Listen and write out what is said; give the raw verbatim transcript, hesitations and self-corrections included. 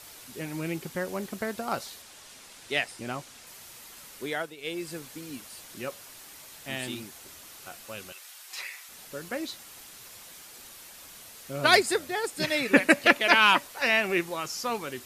and when compared when compared to us. Yes. You know? We are the A's of B's. Yep. And uh, wait a minute. Third base? Oh. Dice of Destiny! Let's kick it off. And we've lost so many